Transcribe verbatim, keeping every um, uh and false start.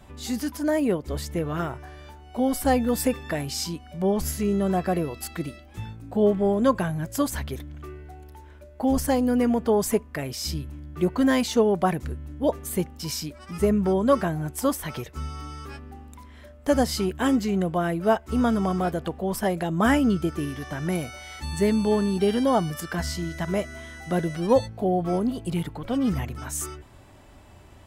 手術内容としては、虹彩を切開し房水の流れを作り、肛房の眼圧を下げる。虹彩の根元を切開し緑内障バルブを設置し前房の眼圧を下げる。ただしアンジーの場合は今のままだと虹彩が前に出ているため、前房に入れるのは難しいため、バルブを肛房に入れることになります。